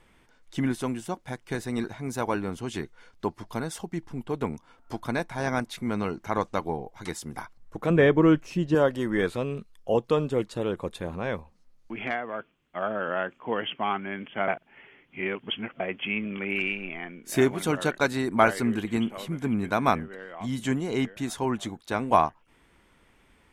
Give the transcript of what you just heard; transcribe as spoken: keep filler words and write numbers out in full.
김일성 주석 백회 생일 행사 관련 소식, 또 북한의 소비 풍토 등 북한의 다양한 측면을 다뤘다고 하겠습니다. 북한 내부를 취재하기 위해선 어떤 절차를 거쳐야 하나요? We have our, our, our correspondence. Uh... 세부 절차까지 말씀드리긴 힘듭니다만 이준희 에이피 서울지국장과